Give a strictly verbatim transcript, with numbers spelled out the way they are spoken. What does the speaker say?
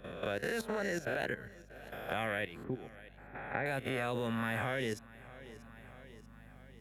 Uh, this one is better. Alrighty, cool. I got the album My Heart Is